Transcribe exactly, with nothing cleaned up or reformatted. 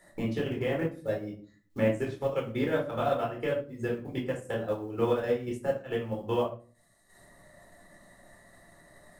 ينشغل جامد في ما ينزلش فترة كبيرة، فبقى بعد كده بي- زي ما يكون بيكسل، او اللي هو ايه، يستثقل الموضوع.